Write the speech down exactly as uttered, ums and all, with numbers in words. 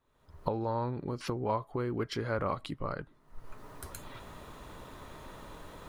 along with the walkway which it had occupied.